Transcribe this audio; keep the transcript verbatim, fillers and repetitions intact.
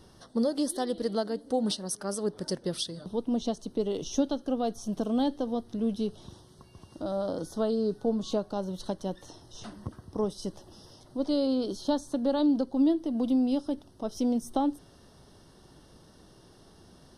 Многие стали предлагать помощь, рассказывают потерпевшие. Вот мы сейчас теперь счет открывать с интернета, вот люди э, своей помощи оказывать хотят, просят. Вот и сейчас собираем документы, будем ехать по всем инстанциям.